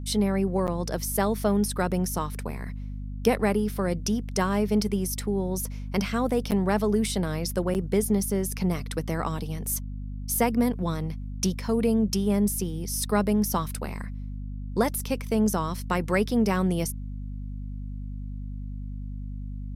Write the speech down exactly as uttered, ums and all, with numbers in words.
revolutionary world of cell phone scrubbing software. Get ready for a deep dive into these tools and how they can revolutionize the way businesses connect with their audience. Segment one, Decoding D N C Scrubbing Software. Let's kick things off by breaking down the